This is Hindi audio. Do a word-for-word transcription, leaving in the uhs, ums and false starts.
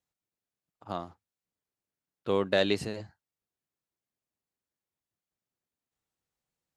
हाँ, तो दिल्ली से।